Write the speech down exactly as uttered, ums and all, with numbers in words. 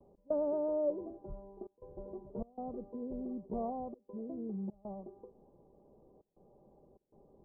Poverty, poverty now.